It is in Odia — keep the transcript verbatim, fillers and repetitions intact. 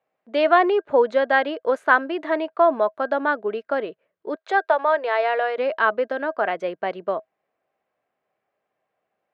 ଦେୱାନୀ ଫୌଜଦାରୀ ଓ ସାମ୍ବିଧାନିକ ମକଦ୍ଦମାଗୁଡ଼ିକରେ ଉଚ୍ଚତମ ନ୍ୟାୟାଳୟରେ ଆବେଦନ କରାଯାଇପାରିବ ।